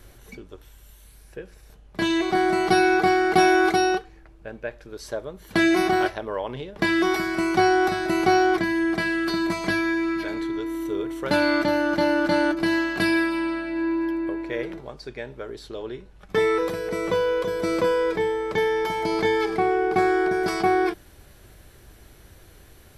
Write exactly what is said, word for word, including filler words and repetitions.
to the fifth, then back to the seventh, I hammer on here, then to the third fret. Okay, once again very slowly.